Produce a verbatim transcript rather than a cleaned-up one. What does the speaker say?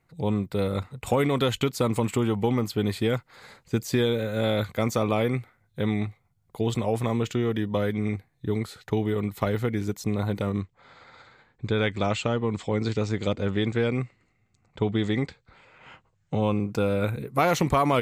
und äh, treuen Unterstützern von Studio Bummens bin ich hier. Sitze hier äh, ganz allein im großen Aufnahmestudio. Die beiden Jungs, Tobi und Pfeife, die sitzen hinterm, hinter der Glasscheibe und freuen sich, dass sie gerade erwähnt werden. Tobi winkt. Und äh, war ja schon ein paar Mal